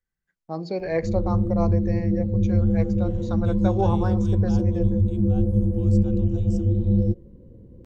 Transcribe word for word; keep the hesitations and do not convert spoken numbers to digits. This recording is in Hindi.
हमसे एक्स्ट्रा काम करा देते हैं या कुछ एक्स्ट्रा जो समय लगता है वो हमें उसके पैसे नहीं देते। एक बात बोलो, बॉस का तो भाई सब